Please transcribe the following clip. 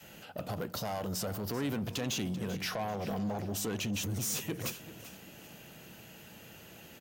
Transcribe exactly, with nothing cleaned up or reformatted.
a public cloud and so forth, or even potentially, you know, trial it on multiple search engines.